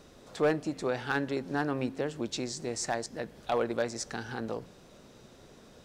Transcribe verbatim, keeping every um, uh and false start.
twenty to one hundred nanometers, which is the size that our devices can handle.